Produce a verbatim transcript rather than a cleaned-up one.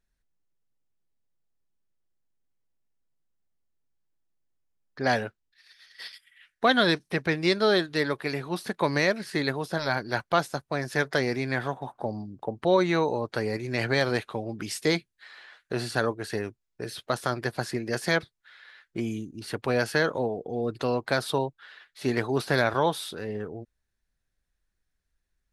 Claro. Bueno, de- dependiendo de, de lo que les guste comer, si les gustan la- las pastas, pueden ser tallarines rojos con, con pollo o tallarines verdes con un bistec. Eso es algo que se, es bastante fácil de hacer y, y se puede hacer. O, o en todo caso, si les gusta el arroz, eh,